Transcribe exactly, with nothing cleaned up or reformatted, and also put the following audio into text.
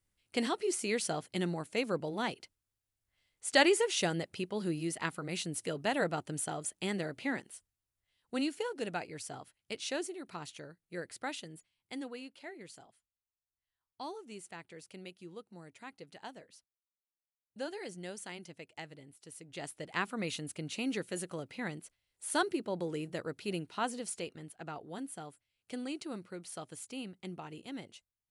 can help you see yourself in a more favorable light. Studies have shown that people who use affirmations feel better about themselves and their appearance. When you feel good about yourself, it shows in your posture, your expressions, and the way you carry yourself. All of these factors can make you look more attractive to others. Though there is no scientific evidence to suggest that affirmations can change your physical appearance, some people believe that repeating positive statements about oneself can lead to improved self-esteem and body image.